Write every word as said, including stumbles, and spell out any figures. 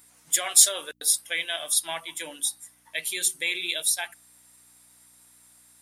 John Service, trainer of Smarty Jones, accused Bailey of sacrificing